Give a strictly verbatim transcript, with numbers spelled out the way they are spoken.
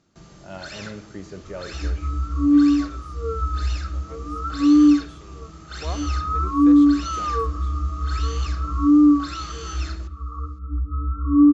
uh, an increase of jellyfish. Well, many fish eat jellyfish.